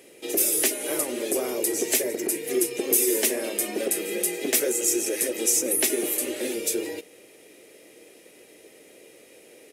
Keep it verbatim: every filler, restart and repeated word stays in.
I don't know why I was attracted to you. I'm here now and never been. Your presence is a heaven sent gift, angel.